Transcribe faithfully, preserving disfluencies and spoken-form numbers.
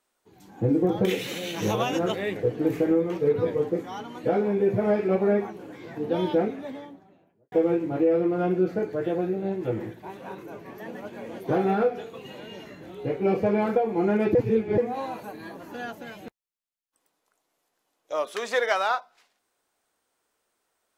ఎందుకు వస్తారు ఎప్పుడు ఇస్తారు చాలు దేశం లోపల మర్యాద ఉన్నదాన్ని చూస్తారు పచ్చబది ఉంటాను చాలా ఎక్కడ వస్తానే అంటాం మొన్ననైతే చూసారు కదా